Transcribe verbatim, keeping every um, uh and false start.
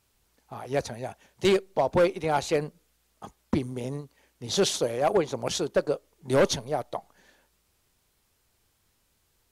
啊，要呈现。第一，宝贝一定要先啊禀明你是谁，要问什么事，这个流程要懂。